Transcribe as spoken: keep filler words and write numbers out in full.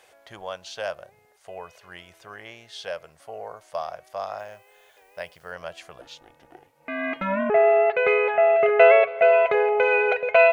two one seven, four three three, seven four five five. Thank you very much for listening today.